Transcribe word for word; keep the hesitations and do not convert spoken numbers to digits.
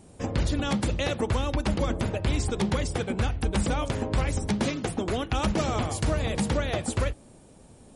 Reaching out to everyone with the word, from the east to the west to the north to the south. Christ is the King, is the one above. Spread, spread, spread.